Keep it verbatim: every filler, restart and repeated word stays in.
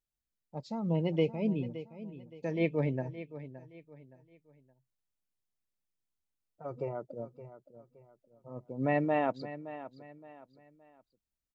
अच्छा, मैंने देखा ही नहीं है। चलिए कोई ना। ओके ओके ओके ओके, मैं मैं आपसे